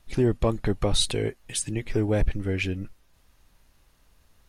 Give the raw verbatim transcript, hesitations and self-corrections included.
Nuclear Bunker Buster is the nuclear weapon version.